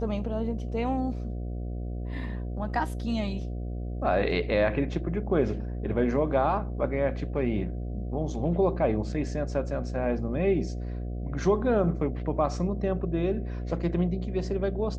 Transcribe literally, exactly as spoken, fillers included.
também pra gente ter um, uma casquinha aí. Ah, é, é aquele tipo de coisa. Ele vai jogar, vai ganhar tipo aí, vamos, vamos colocar aí uns seiscentos, setecentos reais no mês, jogando, foi passando o tempo dele, só que ele também tem que ver se ele vai gostar.